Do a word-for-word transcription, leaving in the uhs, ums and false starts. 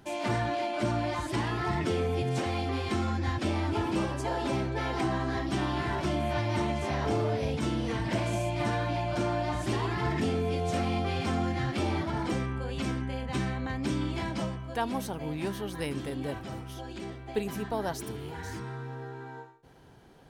Estamos orgullosos de entendernos. Principado de Asturias.